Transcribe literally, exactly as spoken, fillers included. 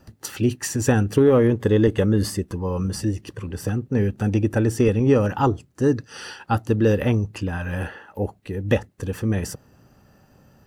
Netflix. Sen tror jag ju inte det är lika mysigt att vara musikproducent nu, utan digitalisering gör alltid att det blir enklare och bättre för mig.